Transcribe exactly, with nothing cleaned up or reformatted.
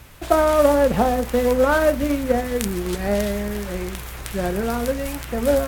到了太平来的夜雨美，热热闹闹的什么？